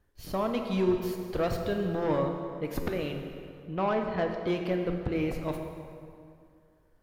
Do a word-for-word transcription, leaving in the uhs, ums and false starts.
Sonic Youth's Thurston Moore explained, "Noise has taken the place of